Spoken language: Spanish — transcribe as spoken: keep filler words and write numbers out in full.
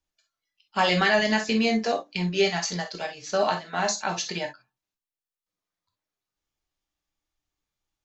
Alemana de nacimiento, en Viena se naturalizó además austríaca.